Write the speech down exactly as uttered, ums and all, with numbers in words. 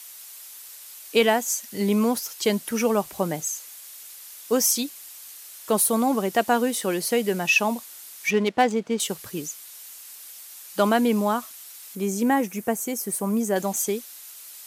Hélas, les monstres tiennent toujours leurs promesses. Aussi, quand son ombre est apparue sur le seuil de ma chambre, je n'ai pas été surprise. Dans ma mémoire, les images du passé se sont mises à danser,